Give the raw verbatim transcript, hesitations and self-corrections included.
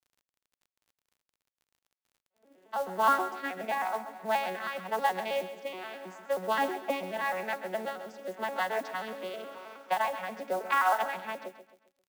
A long time ago, when I had a lemonade stand, the one thing that I remember the most was my mother telling me that I had to go out and I had to